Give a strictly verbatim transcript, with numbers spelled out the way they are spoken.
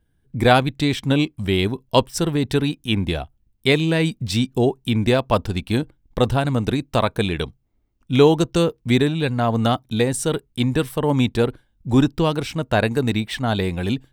Gravitational wave observatory India L I G O India പദ്ധതിക്ക് പ്രധാനമന്ത്രി തറക്കല്ലിടും. ലോകത്ത് വിരലിലെണ്ണാവുന്ന ലേസർ ഇന്റർഫെറോമീറ്റർ ഗുരുത്വാകർഷണ തരംഗ നിരീക്ഷണാലയങ്ങളിൽ